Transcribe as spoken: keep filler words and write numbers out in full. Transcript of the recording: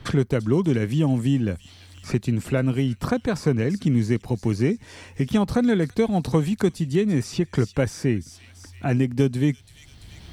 Le tableau de la vie en ville. C'est une flânerie très personnelle qui nous est proposée et qui entraîne le lecteur entre vie quotidienne et siècle passé. Anecdotes vécues,